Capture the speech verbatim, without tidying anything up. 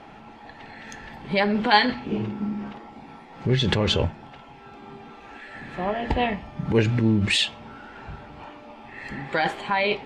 Yummy pun. Where's the torso? It's all right there. Where's boobs? Breast height.